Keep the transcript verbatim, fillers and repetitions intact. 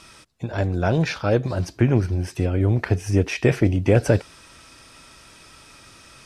In einem langen Schreiben ans Bildungsministerium kritisiert Steffi die derzeitige